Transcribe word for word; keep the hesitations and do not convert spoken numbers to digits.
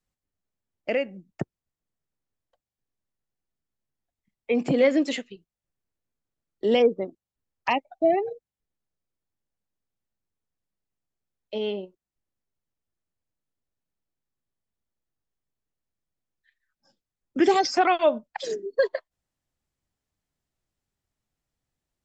رد. انت لازم تشوفيه، لازم. اكشن. ايه؟ بتاع الشراب.